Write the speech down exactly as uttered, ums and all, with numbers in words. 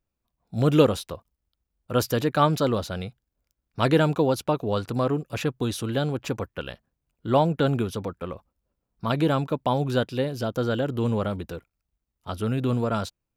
मदलो रस्तो. रस्त्याचें काम चालू आसा न्ही. मागीर आमकां वचपाक व्हॉल्त मारून अशें पयसुल्ल्यान वचचें पडटलें, लॉंग टर्न घेवचो पडटलो. मागीर आमकां पावूंक जातलें जाता जाल्यार दोन वरां भितर. अजुनूय दोन वरां आस्त